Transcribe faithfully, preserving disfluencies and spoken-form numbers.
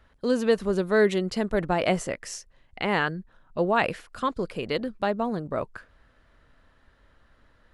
Elizabeth was a virgin tempered by Essex, Anne, a wife complicated by Bolingbroke.